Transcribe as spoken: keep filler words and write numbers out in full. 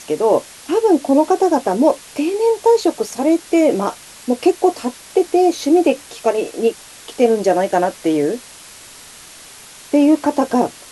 けど、多分この方々も定年退職されて、ま、もう結構経ってて、趣味で聞かれに来てるんじゃないかなっていうっていう方が